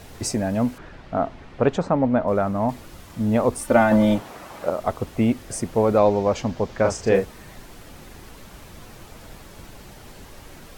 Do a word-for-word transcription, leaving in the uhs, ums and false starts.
si na ňom. Prečo samotné Oľano neodstráni, ako ty si povedal vo vašom podcaste,